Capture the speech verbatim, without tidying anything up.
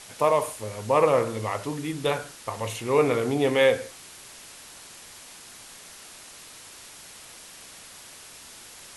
احترف بره اللي بعتوه جديد ده بتاع برشلونه لامين يامال.